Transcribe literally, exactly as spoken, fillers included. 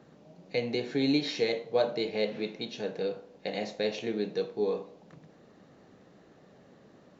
and they freely shared what they had with each other and especially with the poor